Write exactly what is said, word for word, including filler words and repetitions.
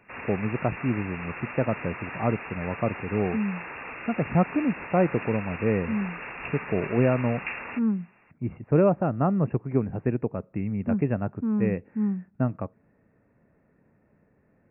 こう難しい部分もちっちゃかったりするとあるっていうのはわかるけど、うん、なんかひゃくに近いところまで、うん、結構親の意思、それはさ、何の職業にさせるとかっていう意味だけじゃなくって、うんうんうん、なんか